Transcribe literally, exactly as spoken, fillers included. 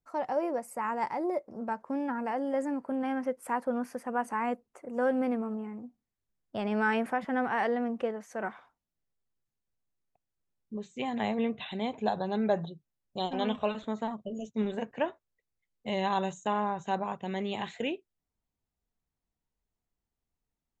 متأخر قوي، بس على الأقل بكون على الأقل لازم أكون نايمة ست ساعات ونص، سبع ساعات، اللي هو المينيمم يعني. يعني ما ينفعش انام اقل من كده الصراحة. بصي انا ايام الامتحانات لا بنام بدري. يعني انا اه. خلاص مثلا خلصت مذاكرة آه، على الساعة سبعة تمانية اخري.